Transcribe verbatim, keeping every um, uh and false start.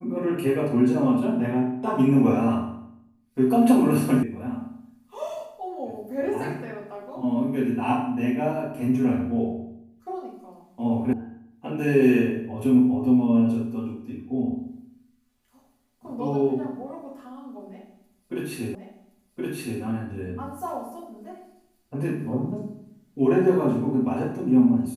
그거를 걔가 돌자마자 내가 딱 있는 거야. 그 깜짝 놀라서 있는 거야. 어머, 베레스를 나, 때렸다고? 어, 그러니까 이제 나, 내가 걘 줄 알고, 그러니까. 어, 그래. 한 대 어좀 얻어맞았던 적도 있고, 그럼 너는 또, 그냥 모르고 당한 거네? 그렇지. 네? 그렇지. 나는 이제, 안 싸웠어, 근데? 근데 너무 오래돼가지고 그 맞았던 기억만 있어.